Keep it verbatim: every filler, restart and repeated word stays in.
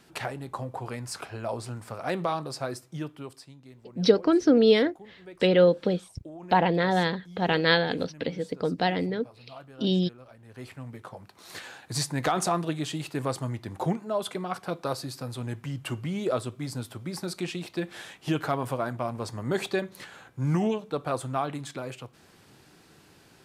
keine Konkurrenzklauseln vereinbaren. Das heißt, ihr dürft hingehen, wo ihr Yo wollt, consumía, pero pues ohne para dass nada, para ihr nada los rechnen precios se müsst, dass ihr comparan, vom ¿no? Y Personalbereitsteller eine Rechnung bekommt. Es ist eine ganz andere Geschichte, was man mit dem Kunden ausgemacht hat. Das ist dann so eine B zwei B, also Business-to-Business-Geschichte. Hier kann man vereinbaren, was man möchte. Nur der Personaldienstleister